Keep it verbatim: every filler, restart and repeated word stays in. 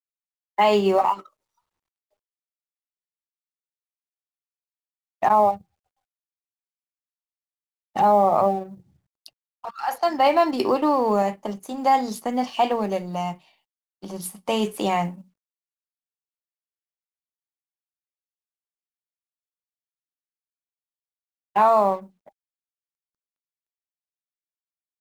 ايوه. اه. اه. اه. هو اصلا دايما بيقولوا التلاتين ده السن الحلو لل... للستات يعني. اه.